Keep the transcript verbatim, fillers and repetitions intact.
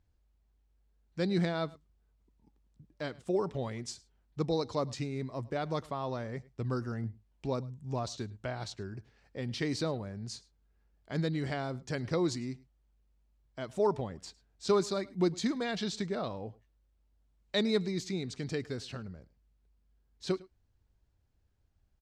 Then you have, at four points, the Bullet Club team of Bad Luck Fale, the murdering, bloodlusted bastard, and Chase Owens. And then you have Tenkozy at four points. So it's like, with two matches to go, any of these teams can take this tournament. So